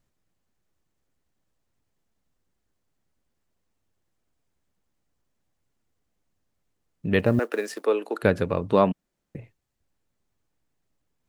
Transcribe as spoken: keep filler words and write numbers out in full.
बेटा मैं प्रिंसिपल को क्या जवाब दूँ आप?